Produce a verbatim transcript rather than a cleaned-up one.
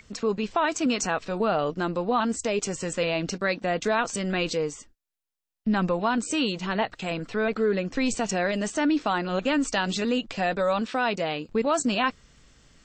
will be fighting it out for world number one status as they aim to break their droughts in majors. Number one seed Halep came through a grueling three-setter in the semi-final against Angelique Kerber on Friday, with Wozniacki